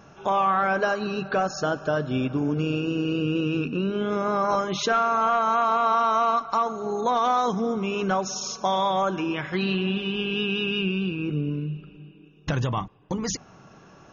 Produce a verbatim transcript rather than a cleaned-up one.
عليك ستجدني إن شاء الله من الصالحين। तर्जमा, उनमें से